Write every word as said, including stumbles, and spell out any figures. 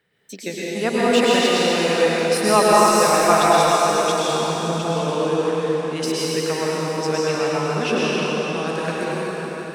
Я бы вообще, конечно, сняла бы с себя важность того, что можно было бы, если бы кому-то позвонила, она выжила, но это как